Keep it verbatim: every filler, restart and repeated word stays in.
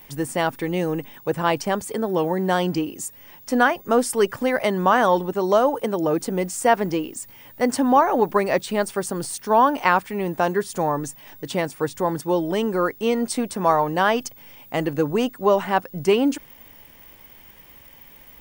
this afternoon with high temps in the lower nineties. Tonight, mostly clear and mild with a low in the low to mid seventies. Then tomorrow will bring a chance for some strong afternoon thunderstorms. The chance for storms will linger into tomorrow night. End of the week will have danger.